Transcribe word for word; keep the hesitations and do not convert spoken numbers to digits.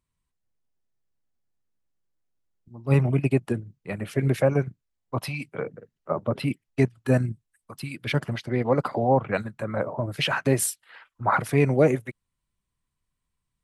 والله ممل جدا، يعني الفيلم فعلا بطيء، آه، بطيء جدا، بطيء بشكل مش طبيعي. بقول لك حوار، يعني انت ما هو ما فيش احداث، هم حرفيا واقف